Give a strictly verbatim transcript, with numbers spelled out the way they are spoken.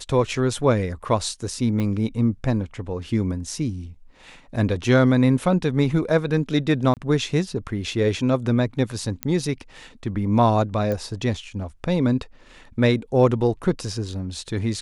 tortuous way across the seemingly impenetrable human sea, and a German in front of me who evidently did not wish his appreciation of the magnificent music to be marred by a suggestion of payment, made audible criticisms to his